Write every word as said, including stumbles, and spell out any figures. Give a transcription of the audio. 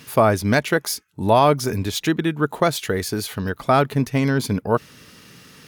Files metrics, logs, and distributed request traces from your cloud containers and or